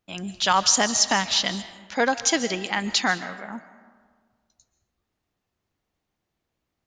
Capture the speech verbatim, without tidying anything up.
job satisfaction, productivity, and turnover.